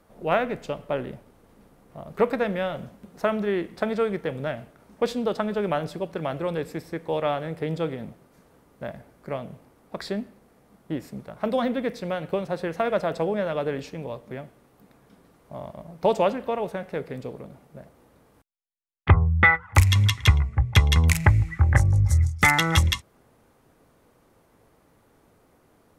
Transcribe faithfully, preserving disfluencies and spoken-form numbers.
와야겠죠, 빨리. 어, 그렇게 되면 사람들이 창의적이기 때문에 훨씬 더 창의적인 많은 직업들을 만들어낼 수 있을 거라는 개인적인 네, 그런 확신이 있습니다. 한동안 힘들겠지만 그건 사실 사회가 잘 적응해 나가야 될 이슈인 것 같고요. 어, 더 좋아질 거라고 생각해요, 개인적으로는. 네.